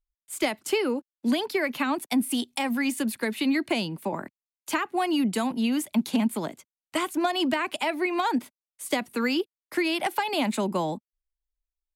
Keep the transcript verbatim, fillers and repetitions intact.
Step two, link your accounts and see every subscription you're paying for. Tap one you don't use and cancel it. That's money back every month. Step three, create a financial goal.